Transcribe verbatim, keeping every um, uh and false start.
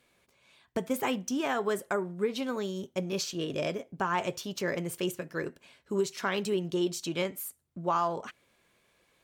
But this idea was originally initiated by a teacher in this Facebook group who was trying to engage students while